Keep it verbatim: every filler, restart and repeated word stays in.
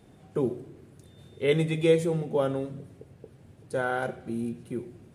Two. એની જગ્યાએ શું મૂકવાનું? ચાર પી ક્યુ.